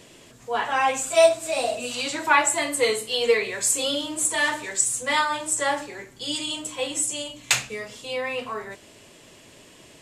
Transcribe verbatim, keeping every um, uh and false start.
What? Five senses. You use your five senses. Either you're seeing stuff, you're smelling stuff, you're eating, tasting, you're hearing, or you're